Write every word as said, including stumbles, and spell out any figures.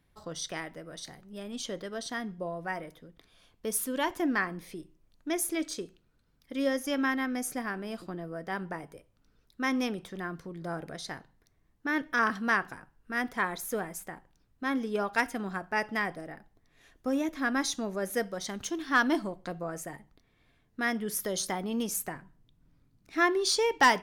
خوش کرده باشن، یعنی شده باشن باورتون به صورت منفی. مثل چی؟ ریاضی منم مثل همه خانوادم بده. من نمیتونم پولدار باشم. من احمقم. من ترسو هستم. من لیاقت محبت ندارم. باید همش مواظب باشم چون همه حق بازن. من دوست داشتنی نیستم. همیشه بد